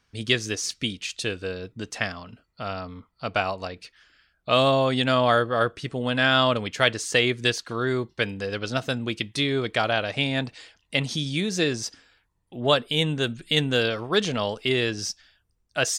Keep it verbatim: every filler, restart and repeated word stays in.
he gives this speech to the the town um, about like, oh, you know, our our people went out and we tried to save this group and there was nothing we could do. It got out of hand. And he uses what in the in the original is a